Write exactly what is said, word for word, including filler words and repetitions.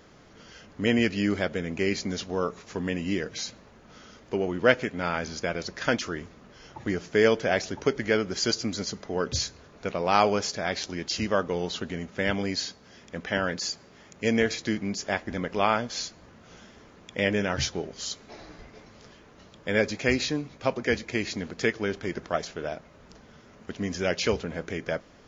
Many of you have been engaged in this work for many years. But what we recognize is that as a country, we have failed to actually put together the systems and supports that allow us to actually achieve our goals for getting families and parents in their students' academic lives and in our schools. And education, public education in particular, has paid the price for that, which means that our children have paid that